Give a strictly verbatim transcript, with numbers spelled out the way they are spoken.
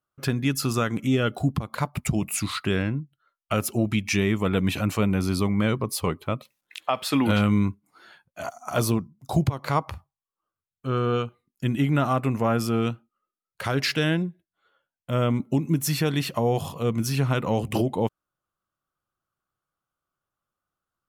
tendiere zu sagen, eher Cooper Kupp totzustellen als O B J, weil er mich einfach in der Saison mehr überzeugt hat. Absolut. Ähm, also Cooper Kupp äh, in irgendeiner Art und Weise kaltstellen ähm, und mit sicherlich auch, äh, mit Sicherheit auch Druck auf